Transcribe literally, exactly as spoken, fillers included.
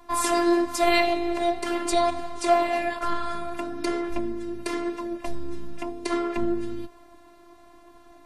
to turn the projector on.